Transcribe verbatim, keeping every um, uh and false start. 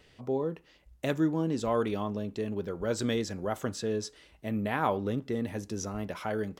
board. Everyone is already on LinkedIn with their resumes and references, and now LinkedIn has designed a hiring